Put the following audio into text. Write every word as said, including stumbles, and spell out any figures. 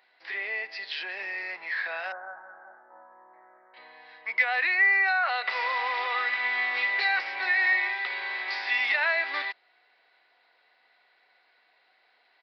Встретить жениха. Гори огонь небесный, сияй внутри.